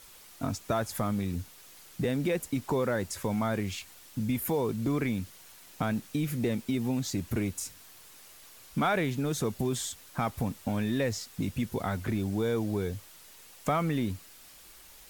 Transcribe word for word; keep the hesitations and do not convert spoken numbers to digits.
and start family. Dem get equal rights for marriage before, during, and if dem even separate. Marriage no suppose happen unless the people agree well well. Family